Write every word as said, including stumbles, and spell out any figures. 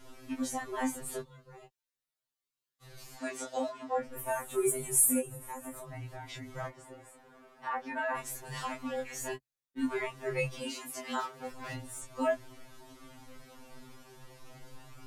He percent less than similar brands. Quince only worked with factories that use safe, ethical manufacturing practices. Pack your bags with high-quality essentials and wearing for vacations to come with Quince. Go to